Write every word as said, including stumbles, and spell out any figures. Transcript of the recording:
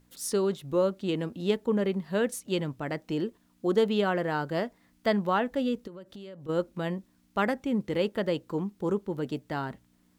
சோஜ் work எனும் இயக்குனரின் hertz எனும் படத்தில் உதவியாளராக தன் வாழ்க்கையைத் துவக்கிய பெர்க்மன் படத்தின் திரைக்கதைக்கும் பொறுப்பு வகித்தார்.